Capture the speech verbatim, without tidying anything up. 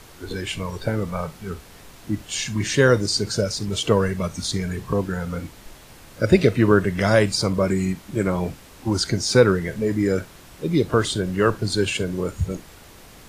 organization all the time about, you know, we we share the success and the story about the C N A program, and I think if you were to guide somebody, you know, who was considering it, maybe a maybe a person in your position with